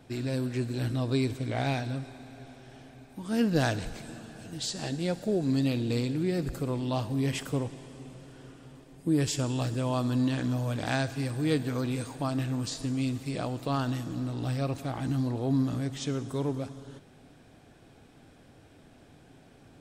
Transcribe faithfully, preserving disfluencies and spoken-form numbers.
لا يوجد له نظير في العالم وغير ذلك. الإنسان يقوم من الليل ويذكر الله ويشكره ويسأل الله دوام النعمة والعافية ويدعو لإخوانه المسلمين في أوطانهم أن الله يرفع عنهم الغمة ويكشف الكربة.